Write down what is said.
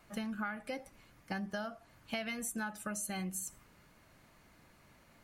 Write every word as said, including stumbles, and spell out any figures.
Martin Arquette cantó "Heaven's Not for Saints".